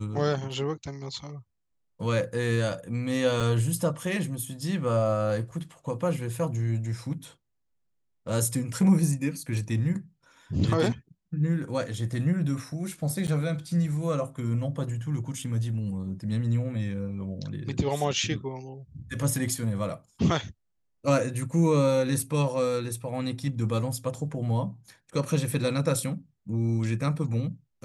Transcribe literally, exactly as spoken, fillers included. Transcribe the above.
Ouais, je vois que t'aimes bien ça. Ouais, et, euh, mais euh, juste après, je me suis dit, bah écoute, pourquoi pas, je vais faire du, du foot. Euh, c'était une très mauvaise idée parce que j'étais nul. J'étais Ouais, nul, ouais, j'étais nul de fou. Je pensais que j'avais un petit niveau alors que non, pas du tout. Le coach, il m'a dit, bon, euh, t'es bien mignon, mais euh, bon, mais les- t'es vraiment à chier, quoi, en gros. t'es pas sélectionné, voilà. Ouais, Ouais, du coup, euh, les sports, euh, les sports en équipe de ballon, c'est pas trop pour moi. Du coup, après, j'ai fait de la natation où j'étais un peu bon.